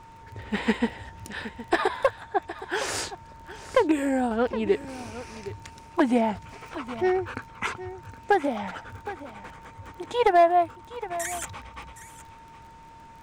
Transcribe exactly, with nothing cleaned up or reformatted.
Good girl, don't eat it. What's that? What's that? What's that? What's that? Cheetah baby, cheetah baby.